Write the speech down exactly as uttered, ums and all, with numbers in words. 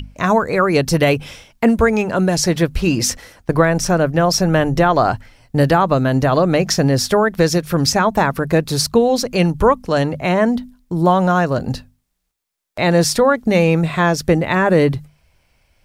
our area today and bringing a message of peace. The grandson of Nelson Mandela, Ndaba Mandela, makes an historic visit from South Africa to schools in Brooklyn and Long Island. An historic name has been added